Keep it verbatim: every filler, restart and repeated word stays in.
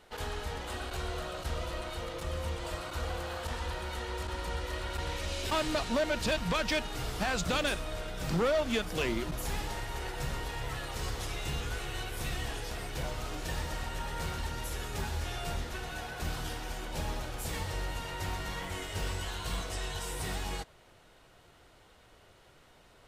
Unlimited Budget has done it brilliantly.